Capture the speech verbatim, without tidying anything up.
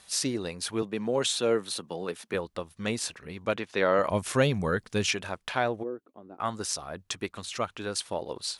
ceilings will be more serviceable if built of masonry, but if they are of framework, they should have tile work on the underside to be constructed as follows.